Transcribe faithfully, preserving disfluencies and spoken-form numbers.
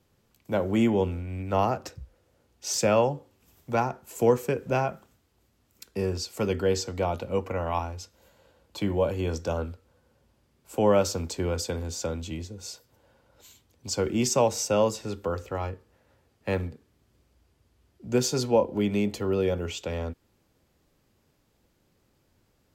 that we will not sell that, forfeit that, is for the grace of God to open our eyes to what he has done for us and to us in his son Jesus. And so Esau sells his birthright, and this is what we need to really understand.